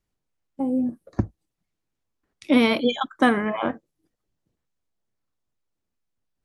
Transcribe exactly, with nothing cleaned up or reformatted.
ايوه. آه، ايه اكتر؟